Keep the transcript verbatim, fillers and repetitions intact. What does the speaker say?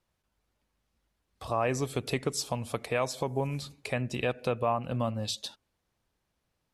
Preise für Tickets von Verkehrsverbund kennt die App der Bahn immer nicht.